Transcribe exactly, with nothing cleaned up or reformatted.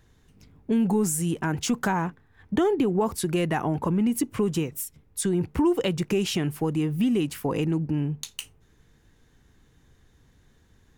Ngozi and Chuka don dey work together on community projects to improve education for their village for Enugu.